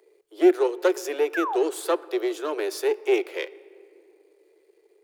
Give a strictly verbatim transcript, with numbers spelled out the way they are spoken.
یہ روہتک ضلع کے دو سب ڈویژنوں میں سے ایک ہے۔